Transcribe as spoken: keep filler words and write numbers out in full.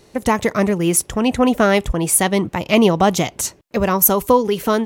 of Doctor Underly's twenty twenty-five twenty-seven biennial budget. It would also fully fund